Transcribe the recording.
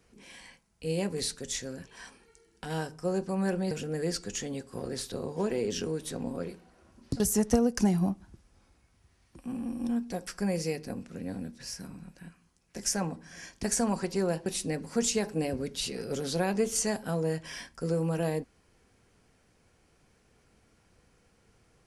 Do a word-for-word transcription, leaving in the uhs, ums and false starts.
І я вискочила. А коли помер мій, вже не вискочу ніколи з того горя і живу в цьому горі. Присвятили книгу? Ну так, в книзі я там про нього написала, так. Так само, так само хотіла хоч, не, хоч як-небудь розрадитися, але коли вмирає